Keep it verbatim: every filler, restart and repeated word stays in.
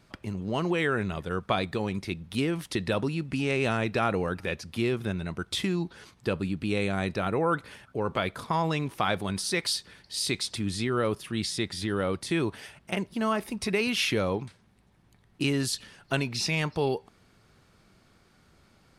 in one way or another by going to give to W B A I dot org. That's give, then the number two, W B A I dot org, or by calling five one six, six two zero, three six zero two. And, you know, I think today's show is an example